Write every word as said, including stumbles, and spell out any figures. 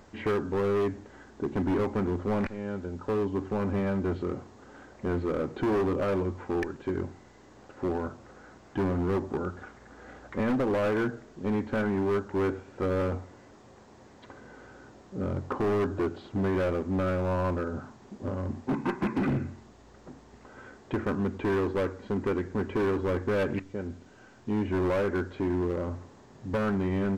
sharp blade that can be opened with one hand and closed with one hand is a is a tool that I look forward to for doing rope work. And the lighter, anytime you work with uh, uh, cord that's made out of nylon or um, different materials like synthetic materials like that, you can use your lighter to uh, burn the ends